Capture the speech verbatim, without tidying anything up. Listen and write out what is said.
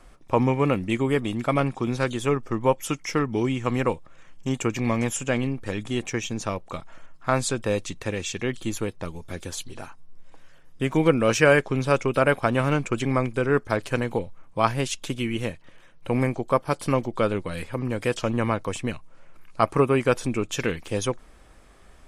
법무부는 미국의 민감한 군사기술 불법 수출 모의 혐의로 이 조직망의 수장인 벨기에 출신 사업가 한스 데 지테레 씨를 기소했다고 밝혔습니다. 미국은 러시아의 군사 조달에 관여하는 조직망들을 밝혀내고 와해시키기 위해 동맹국가 파트너 국가들과의 협력에 전념할 것이며 앞으로도 이 같은 조치를 계속